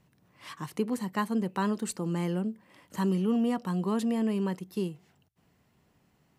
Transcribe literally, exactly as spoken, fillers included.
Αυτοί που θα κάθονται πάνω τους στο μέλλον θα μιλούν μια παγκόσμια νοηματική.